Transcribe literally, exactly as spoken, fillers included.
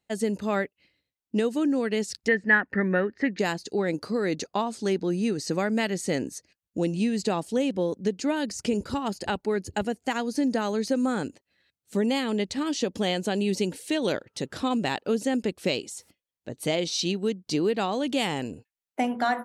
as in part, Novo Nordisk does not promote, suggest, or encourage off-label use of our medicines. When used off-label, the drugs can cost upwards of one thousand dollars a month. For now, Natasha plans on using filler to combat Ozempic face, but says she would do it all again. Thank God